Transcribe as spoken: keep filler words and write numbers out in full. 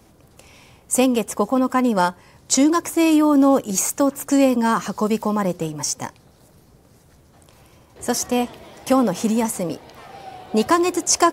先月ここのかには中学生用の椅子と机が運び込まれていました。そして今日の昼休み、にかげつ近く